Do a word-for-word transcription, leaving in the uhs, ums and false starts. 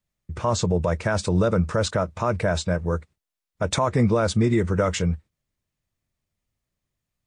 Possible by Cast eleven Prescott Podcast Network, a Talking Glass Media production.